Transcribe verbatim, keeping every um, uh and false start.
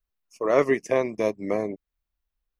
For every ten dead men,